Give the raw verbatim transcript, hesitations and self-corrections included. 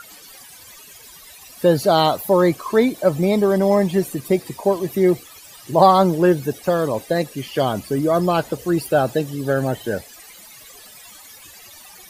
Says, uh, for a crate of mandarin oranges to take to court with you, long live the turtle. Thank you, Sean. So you unlocked the freestyle. Thank you very much there.